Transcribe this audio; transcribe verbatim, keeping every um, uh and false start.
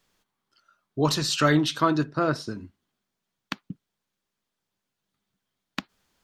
What a strange kind of person!